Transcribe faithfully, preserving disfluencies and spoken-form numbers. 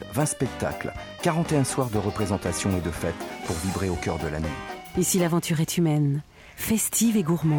vingt spectacles, quarante et un soirs de représentation et de fêtes pour vibrer au cœur de la nuit. Ici, l'aventure est humaine, festive et gourmande.